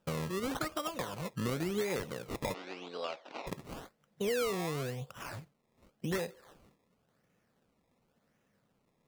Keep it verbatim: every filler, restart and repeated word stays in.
ノルウェーの。おー。で、